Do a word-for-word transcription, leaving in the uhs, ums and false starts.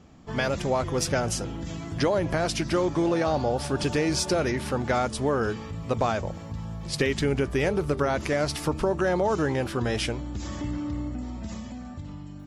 Manitowoc, Wisconsin. Join Pastor Joe Guglielmo for today's study from God's Word, the Bible. Stay tuned at the end of the broadcast for program ordering information.